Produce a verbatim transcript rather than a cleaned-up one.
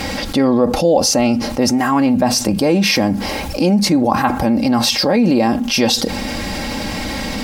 do a report saying there's now an investigation into what happened in Australia just